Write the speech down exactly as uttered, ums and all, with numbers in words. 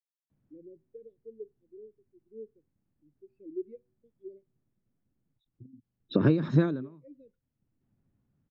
لما تتابع كل المحاضرات التدريسيه في السوشيال ميديا، صح ولا لا؟ صحيح فعلا. اه